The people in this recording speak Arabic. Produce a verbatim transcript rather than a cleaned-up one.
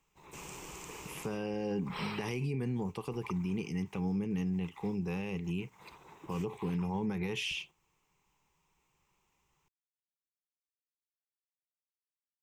فده هيجي من معتقدك الديني ان انت مؤمن ان الكون ده ليه خالق وان هو ما جاش